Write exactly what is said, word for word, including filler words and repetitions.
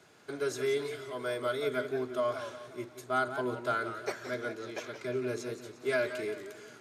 Rendezvény, amely már évek óta itt Várpalotán megrendezésre kerül, ez egy jelkép